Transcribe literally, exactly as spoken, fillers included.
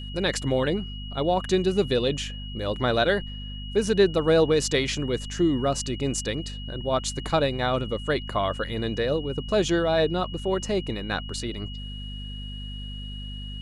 The next morning, I walked into the village, mailed my letter, visited the railway station with true rustic instinct, and watched the cutting out of a freight car for Annandale with a pleasure I had not before taken in that proceeding.